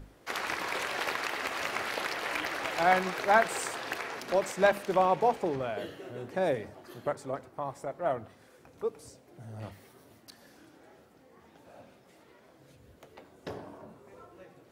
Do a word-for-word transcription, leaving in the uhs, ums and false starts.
And that's what's left of our bottle there. Okay, so perhaps I'd like to pass that round. Oops. Uh.